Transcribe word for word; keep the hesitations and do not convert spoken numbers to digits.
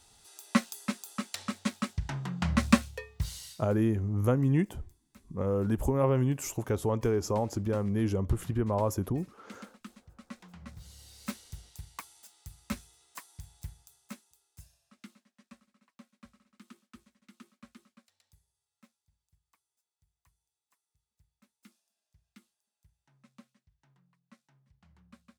Allez, vingt minutes. Euh, les premières vingt minutes, je trouve qu'elles sont intéressantes, c'est bien amené, j'ai un peu flippé ma race et tout.